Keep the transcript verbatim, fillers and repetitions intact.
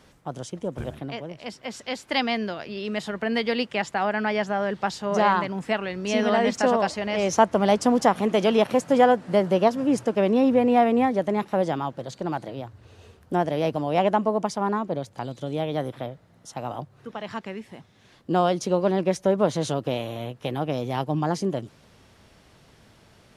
a otro sitio, porque es que no puedes. Es, es, es tremendo, y me sorprende, Yoli, que hasta ahora no hayas dado el paso ya. en denunciarlo, el miedo sí, en dicho, estas ocasiones. Exacto, me lo ha dicho mucha gente. Yoli, es que esto ya, lo, desde que has visto que venía y venía y venía, ya tenías que haber llamado, pero es que no me atrevía. No me atrevía, y como veía que tampoco pasaba nada, pero hasta el otro día que ya dije, se ha acabado. ¿Tu pareja qué dice? No, el chico con el que estoy, pues eso, que, que no, que ya con malas intenciones.